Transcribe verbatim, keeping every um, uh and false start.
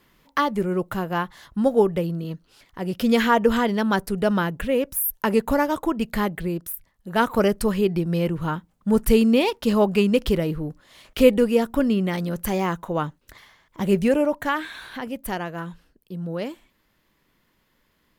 athiũrũrũkaga mũgũnda-inĩ. Agĩkinya handũ harĩ na matunda ma grapes, agĩkora gakundi ka grapes gakoretwo hĩndĩ meruha mũtĩ-inĩ kĩhonge-inĩ kĩraihu, kĩndũ gĩa kũnina nyota yakwa. Agĩthiũrũrũka agĩtaraga imwe